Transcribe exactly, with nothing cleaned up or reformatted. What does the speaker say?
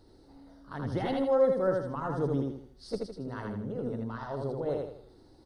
On January first, Mars will be sixty-nine million miles away.